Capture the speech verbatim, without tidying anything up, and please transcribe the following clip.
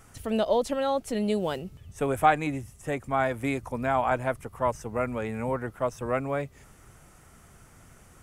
from the old terminal to the new one. So if I needed to take my vehicle now, I'd have to cross the runway. In order to cross the runway,